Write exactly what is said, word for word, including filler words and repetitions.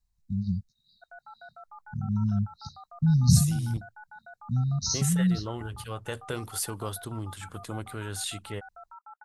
Sim. Tem série longa que eu até tanco se eu gosto muito. Tipo, tem uma que eu já assisti que é